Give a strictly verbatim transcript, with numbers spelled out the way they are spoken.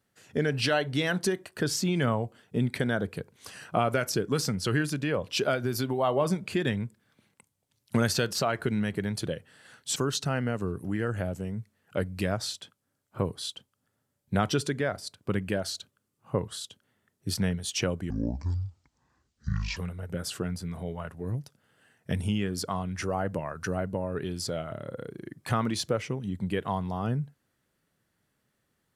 in a gigantic casino in Connecticut. Uh, that's it. Listen, so here's the deal. Uh, this is, I wasn't kidding when I said Cy couldn't make it in today. First time ever, we are having a guest host. Not just a guest, but a guest host. His name is Shelby Morgan. He's one of my best friends in the whole wide world. And he is on Dry Bar. Dry Bar is a comedy special you can get online.